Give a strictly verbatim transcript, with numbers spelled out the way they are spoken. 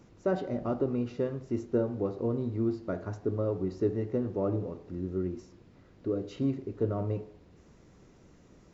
such an automation system was only used by customer with significant volume of deliveries to achieve economic